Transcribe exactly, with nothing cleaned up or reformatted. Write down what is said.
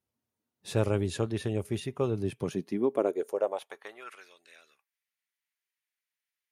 Se revisó el diseño físico del dispositivo para que fuera más pequeño y redondeado.